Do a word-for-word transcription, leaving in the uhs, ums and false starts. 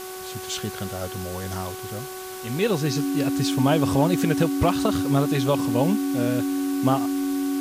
Het ziet er schitterend uit en mooi en hout en zo. Inmiddels is het, ja, het is voor mij wel gewoon, ik vind het heel prachtig, maar het is wel gewoon. Uh, maar